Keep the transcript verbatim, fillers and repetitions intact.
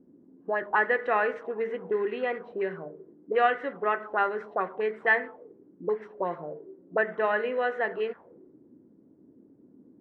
want other toys to visit Dolly and cheer her. They also brought flowers, chocolates, and books for her. But Dolly was again